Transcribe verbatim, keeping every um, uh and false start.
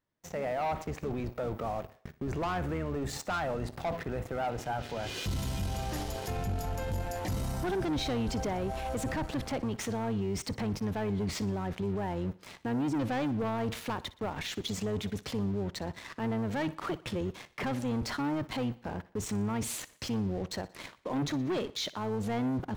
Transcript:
S A A artist Louise Bogard, whose lively and loose style is popular throughout the Southwest. What I'm going to show you today is a couple of techniques that I use to paint in a very loose and lively way. Now I'm using a very wide flat brush which is loaded with clean water, and I'm going to very quickly cover the entire paper with some nice clean water, onto which I will then